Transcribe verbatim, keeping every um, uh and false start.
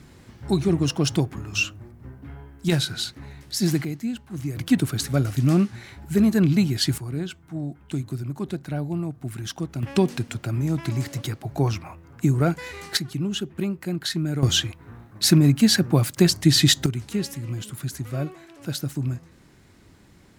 Ο Γιώργος Κωστόπουλος. Γεια σας. Στις δεκαετίες που διαρκεί το Φεστιβάλ Αθηνών, δεν ήταν λίγες οι φορές που το οικοδομικό τετράγωνο που βρισκόταν τότε το ταμείο τυλίχτηκε από κόσμο. Η ουρά ξεκινούσε πριν καν ξημερώσει. Σε μερικές από αυτές τις ιστορικές στιγμές του φεστιβάλ θα σταθούμε